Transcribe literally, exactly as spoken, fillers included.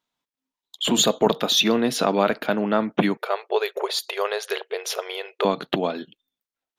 Sus aportaciones abarcan un amplio campo de cuestiones del pensamiento actual.